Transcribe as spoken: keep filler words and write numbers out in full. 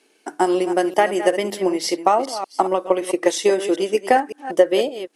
en l'Inventari de Béns Municipals amb la qualificació jurídica de bé